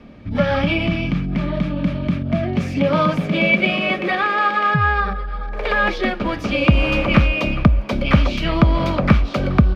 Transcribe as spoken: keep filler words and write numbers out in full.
Твоих слез не видно, наши пути.